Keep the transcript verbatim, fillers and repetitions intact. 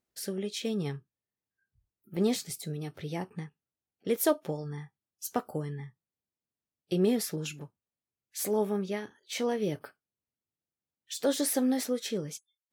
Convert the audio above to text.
С увлечением. Внешность у меня приятная. Лицо полное, спокойное. Имею службу. Словом, я человек. Что же со мной случилось?